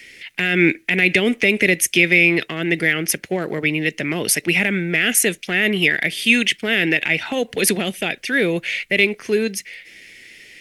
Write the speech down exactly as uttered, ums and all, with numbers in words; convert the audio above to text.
Um, and I don't think that it's giving on the ground support where we need it the most. Like we had a massive plan here, a huge plan that I hope was well thought through that includes